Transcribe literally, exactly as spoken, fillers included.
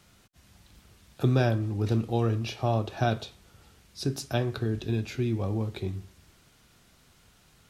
A man with an orange hard hat sits anchored in a tree while working.